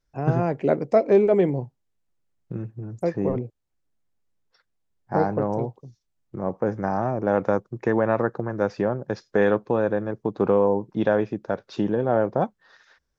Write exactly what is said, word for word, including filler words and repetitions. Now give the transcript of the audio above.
Ah, claro, está, es lo mismo, Ujú, tal sí. cual, tal Ah, cual, tal no. cual. No, pues nada, la verdad, qué buena recomendación. Espero poder en el futuro ir a visitar Chile, la verdad.